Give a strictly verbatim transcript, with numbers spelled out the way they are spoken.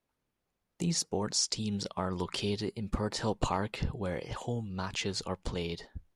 These sports teams are located in Pearl Hill Park where home matches are played.